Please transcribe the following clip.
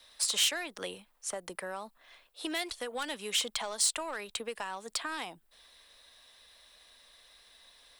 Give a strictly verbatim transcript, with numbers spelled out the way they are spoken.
"Most assuredly," said the girl. "He meant that one of you should tell a story to beguile the time."